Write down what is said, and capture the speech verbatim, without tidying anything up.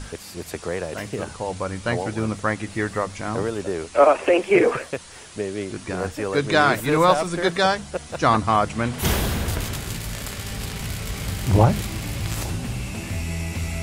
It's it's a great idea. Thanks for the call, buddy. Thanks for doing the Frankie Teardrop Challenge. I really do. Uh, thank you. Maybe. Good guy. Good guy. You know who else after? is a good guy? John Hodgman. What?